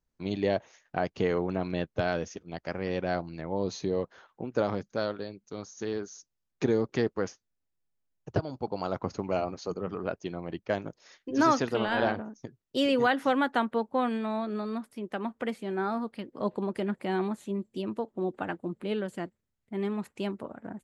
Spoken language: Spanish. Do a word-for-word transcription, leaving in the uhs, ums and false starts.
familia, a que una meta, decir una carrera, un negocio, un trabajo estable. Entonces, creo que pues estamos un poco mal acostumbrados nosotros los latinoamericanos. Entonces, de No, cierta manera, claro. Y de igual forma tampoco no, no nos sintamos presionados o que, o como que nos quedamos sin tiempo como para cumplirlo. O sea, tenemos tiempo, ¿verdad?